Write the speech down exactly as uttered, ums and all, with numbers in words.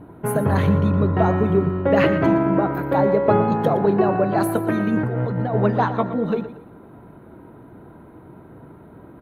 Sana hindi magbago yun, dahil di ko makakaya pag ikaw ay nawala sa piling ko. Pag nawala ka buhay